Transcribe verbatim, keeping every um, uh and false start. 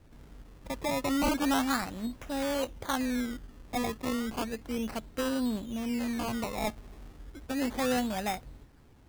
จะเจอกันนั่งทำอาหารเพื่อทำอะไรกินพอไปกินคัพปิ้งนู่นนี่นั่นแบบว่าก็มีแค่เรื่องนี้แหละ